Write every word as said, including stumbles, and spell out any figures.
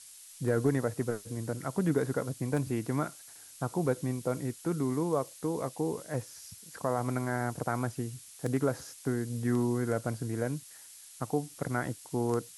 jago nih pasti badminton. Aku juga suka badminton sih, cuma aku badminton itu dulu waktu aku S sekolah menengah pertama sih. Jadi kelas tujuh, delapan, sembilan aku pernah ikut